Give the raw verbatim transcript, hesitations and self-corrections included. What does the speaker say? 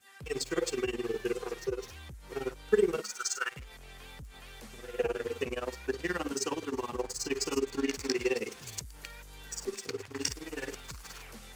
The instruction manual differences are pretty much the same. I got everything else, but here on this older model, six oh three three eight, six oh three three eight,